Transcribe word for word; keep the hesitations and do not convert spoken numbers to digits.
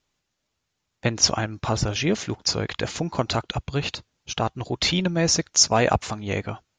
Wenn zu einem Passagierflugzeug der Funkkontakt abbricht, starten routinemäßig zwei Abfangjäger.